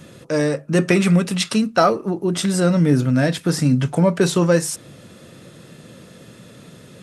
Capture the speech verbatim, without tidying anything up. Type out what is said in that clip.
É, depende muito de quem tá u- utilizando mesmo, né? Tipo assim, de como a pessoa vai